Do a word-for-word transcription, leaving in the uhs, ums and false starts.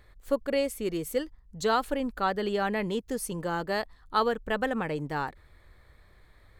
ஃபுக்ரே சீரிஸில் ஜாஃபரின் காதலியான நீத்து சிங்காக அவர் பிரபலமடைந்தார்.